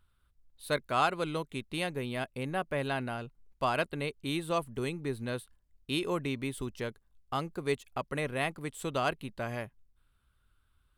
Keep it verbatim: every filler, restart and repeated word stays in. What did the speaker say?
ਸਰਕਾਰ ਵੱਲੋਂ ਕੀਤੀਆਂ ਗਈਆਂ ਇਨ੍ਹਾਂ ਪਹਿਲਾਂ ਨਾਲ ਭਾਰਤ ਨੇ ease of doing business EODB ਸੂਚਕ ਅੰਕ ਵਿੱਚ ਆਪਣੇ ਰੈਂਕ ਵਿੱਚ ਸੁਧਾਰ ਕੀਤਾ ਹੈ।